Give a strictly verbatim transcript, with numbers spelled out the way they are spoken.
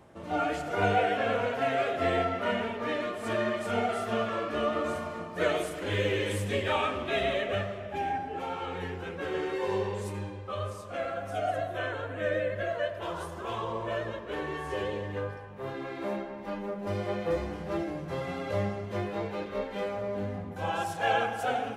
Was Herzen